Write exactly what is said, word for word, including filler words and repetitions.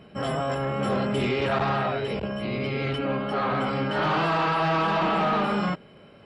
Di ay